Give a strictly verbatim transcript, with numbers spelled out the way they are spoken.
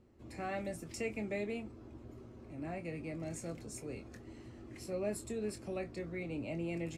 Time is a-ticking, baby, and I gotta get myself to sleep. So let's do this collective reading. Any energy